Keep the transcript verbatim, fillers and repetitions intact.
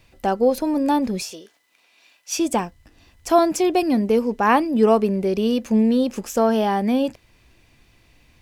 다고 소문난 도시. 시작. 천칠백 년대 후반 유럽인들이 북미 북서 해안의